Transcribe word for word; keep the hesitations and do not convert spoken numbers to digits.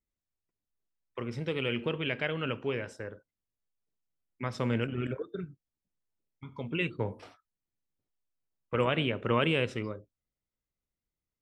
Porque siento que lo del cuerpo y la cara uno lo puede hacer, más o menos. Lo de lo otro es más complejo. Probaría, probaría eso igual.